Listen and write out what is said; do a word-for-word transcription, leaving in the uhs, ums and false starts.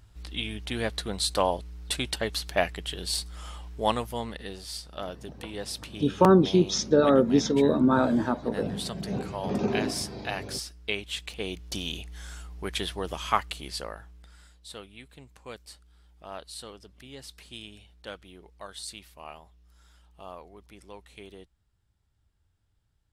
you do have to install two types of packages. One of them is uh, the B S P. The form heaps that are visible a mile and a half away. And then there's something called S X H K D, which is where the hotkeys are. So you can put, uh, so the B S P W R C file uh, would be located